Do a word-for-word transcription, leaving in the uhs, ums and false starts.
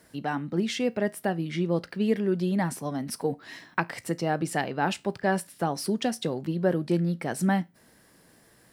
vám bližšie predstaví život queer ľudí na Slovensku. Ak chcete, aby sa aj váš podcast stal súčasťou výberu denníka es em e,